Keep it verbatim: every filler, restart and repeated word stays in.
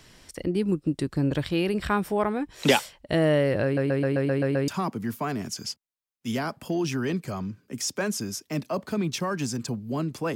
En die moet natuurlijk een regering gaan vormen. Ja. Uh, Top of your finances. The app pulls your income, expenses, and upcoming charges into one place.